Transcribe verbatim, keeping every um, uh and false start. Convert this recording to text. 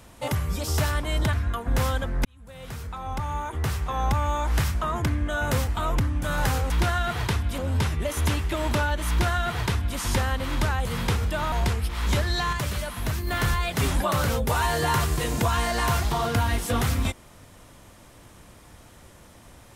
You're shining like I wanna be where you are. Oh, oh no, oh no. Club, you, let's take over this club. You're shining bright in the dark. You light up the night. You wanna wild out, then wild out. All eyes on you.